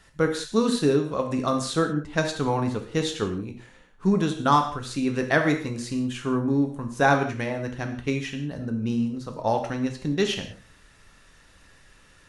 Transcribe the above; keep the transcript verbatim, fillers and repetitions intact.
But exclusive of the uncertain testimonies of history, who does not perceive that everything seems to remove from savage man the temptation and the means of altering his condition?